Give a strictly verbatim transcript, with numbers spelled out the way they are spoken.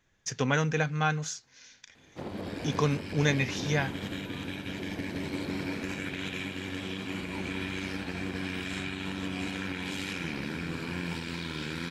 se tomaron de las manos y con una energía